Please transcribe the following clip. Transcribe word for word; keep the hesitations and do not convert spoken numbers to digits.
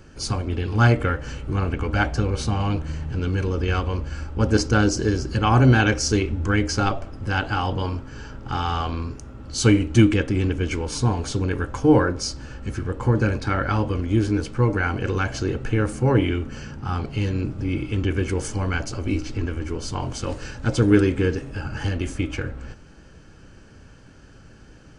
song you didn't like, or you wanted to go back to a song in the middle of the album, what this does is it automatically breaks up that album, um, so you do get the individual songs. So when it records, if you record that entire album using this program, it'll actually appear for you um, in the individual formats of each individual song. So that's a really good uh, handy feature.